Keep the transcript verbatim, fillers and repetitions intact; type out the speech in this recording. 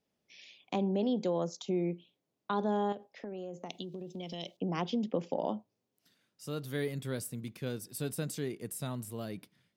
and many doors to other careers that you would have never imagined before. So that's very interesting because, so essentially it sounds like